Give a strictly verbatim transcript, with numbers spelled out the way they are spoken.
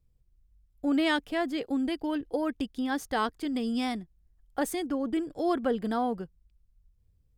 उ'नें आखेआ जे उं'दे कोल होर टिक्कियां स्टाक च नेईं हैन। असें दो दिन होर बलगना होग।